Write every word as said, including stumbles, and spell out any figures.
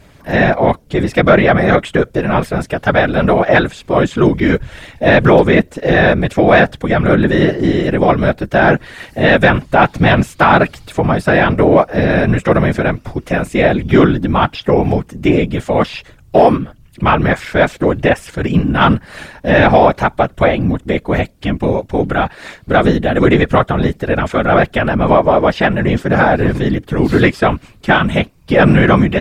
Eh, och vi ska börja med högst upp i den allsvenska tabellen då. Elfsborg slog ju eh, Blåvitt eh, med två ett på Gamla Ullevi i rivalmötet där. Eh, väntat men starkt får man ju säga ändå. Eh, nu står de inför en potentiell guldmatch då mot Degerfors om Malmö F F då dessförinnan eh, har tappat poäng mot B K Häcken på, på Bra, Bravida. Det var det vi pratade om lite redan förra veckan. Men vad, vad, vad känner du inför det här, Filip? Tror du liksom kan Häcken, nu är de ju